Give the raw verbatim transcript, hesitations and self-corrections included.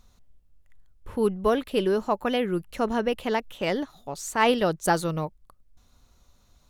football খেলুৱৈসকলে ৰুক্ষভাৱে খেলা খেল সঁচাই লজ্জাজনক